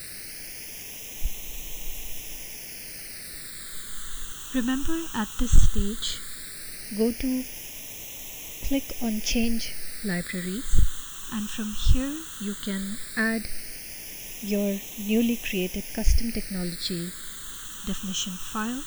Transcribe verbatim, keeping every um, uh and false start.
Remember, at this stage, go to click on Change Libraries, and from here you can add your newly created custom technology definition file